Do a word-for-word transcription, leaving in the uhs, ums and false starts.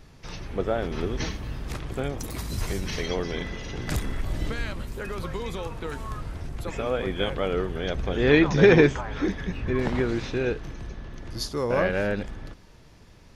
Was I invisible? What the hell? He just ignored me. Bam! There goes a boozle. There. I saw that he jumped right over me. I punched yeah, him. He did. He didn't give a shit. Is he still alive?